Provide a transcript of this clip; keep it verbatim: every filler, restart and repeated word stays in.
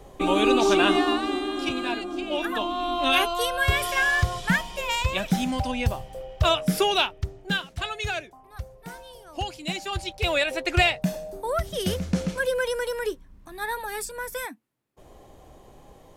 燃えるのかな。気になる。おっと、焼き芋屋さん待って。焼き芋といえば、あ、そうだな、頼みがある。な、何よ。包皮燃焼実験をやらせてくれ。包皮？無理無理無理無理。おなら燃やしません。